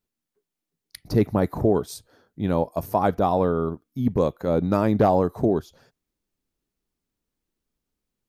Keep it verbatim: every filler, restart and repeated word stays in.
take my course, you know, a five dollar ebook, a nine dollar course.